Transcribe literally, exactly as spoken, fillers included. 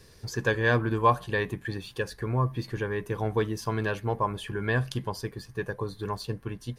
C'est agréable de voir qu'il a été plus efficace que moi, puisque j'avais été renvoyé sans ménagement par monsieur le maire, qui pensait que c'était à cause de l'ancienne politique